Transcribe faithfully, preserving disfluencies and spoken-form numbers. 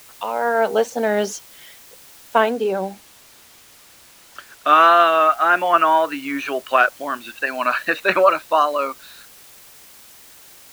our listeners find you? Uh, I'm on all the usual platforms if they want to if they want to follow.